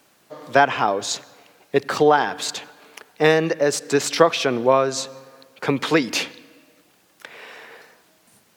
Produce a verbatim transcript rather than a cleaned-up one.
that house, it collapsed, and its destruction was complete.